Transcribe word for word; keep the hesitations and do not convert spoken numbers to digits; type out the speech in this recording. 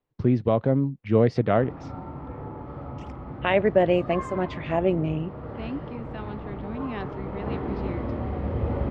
Please welcome Joy Siddartis. Hi, everybody. Thanks so much for having me. Thank you so much for joining us. We really appreciate it.